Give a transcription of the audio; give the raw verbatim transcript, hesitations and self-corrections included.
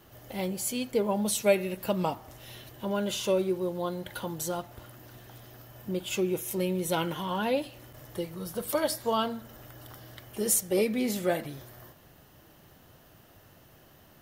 And you see, they're almost ready to come up. I want to show you where one comes up. Make sure your flame is on high. There goes the first one. This baby is ready.